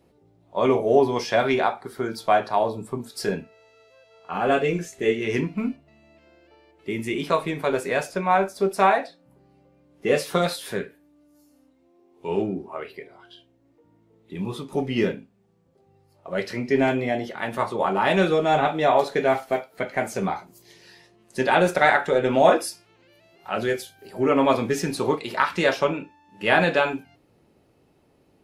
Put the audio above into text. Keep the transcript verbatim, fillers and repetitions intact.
Oloroso Sherry abgefüllt zweitausendfünfzehn. Allerdings der hier hinten, den sehe ich auf jeden Fall das erste Mal zurzeit. Der ist First Fill. Oh, habe ich gedacht. Den musst du probieren. Aber ich trinke den dann ja nicht einfach so alleine, sondern habe mir ausgedacht, was kannst du machen. Sind alles drei aktuelle Malts. Also jetzt, ich ruder noch mal so ein bisschen zurück. Ich achte ja schon gerne dann